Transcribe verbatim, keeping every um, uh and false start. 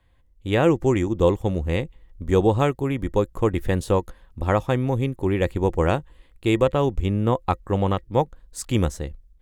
ইয়াৰ উপৰিও দলসমূহে ব্যৱহাৰ কৰি বিপক্ষৰ ডিফেন্সক ভাৰসাম্যহীন কৰি ৰাখিব পৰা কেইবাটাও ভিন্ন আক্ৰমণাত্মক স্কীম আছে।